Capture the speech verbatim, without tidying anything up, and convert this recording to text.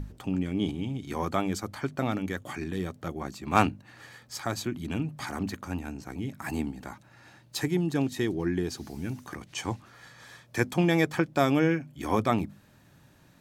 대통령이 여당에서 탈당하는 게 관례였다고 하지만 사실 이는 바람직한 현상이 아닙니다. 책임 정치의 원리에서 보면 그렇죠. 대통령의 탈당을 여당이